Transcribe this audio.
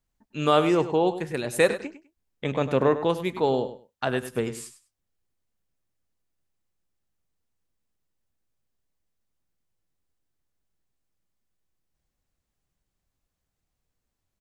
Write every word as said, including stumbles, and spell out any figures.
no ha habido juego que se le acerque en cuanto a horror cósmico a Dead Space.